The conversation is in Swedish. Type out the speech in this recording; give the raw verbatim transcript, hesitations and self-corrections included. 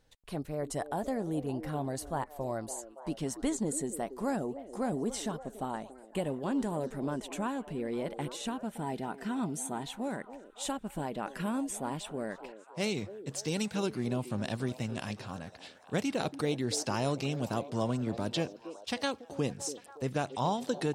compared to other leading commerce platforms. Because businesses that grow, grow with Shopify. Get a one dollar per month trial period at shopify.com slash work. Shopify.com slash work. Hey, it's Danny Pellegrino from Everything Iconic. Ready to upgrade your style game without blowing your budget? Check out Quince. They've got all the good